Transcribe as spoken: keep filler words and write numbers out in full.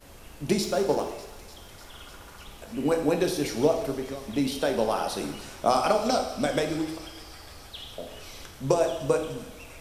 Destabilized. When, when does this rupture become destabilizing? Uh, I don't know. Maybe we. But but